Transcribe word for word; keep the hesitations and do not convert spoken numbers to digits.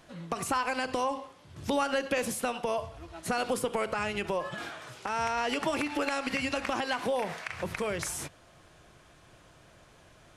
Bagsakan na to, two hundred pesos lang po. Sana po supportahan niyo po. Ah, uh, yung pong hit po namin dyan, yung Nagmahal Ako, of course.